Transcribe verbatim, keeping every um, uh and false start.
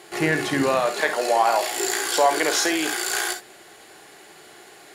tend to uh, take a while. So I'm going to see